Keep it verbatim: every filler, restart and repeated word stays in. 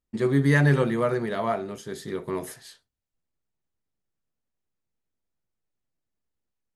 Yo vivía en el Olivar de Mirabal, no sé si lo conoces.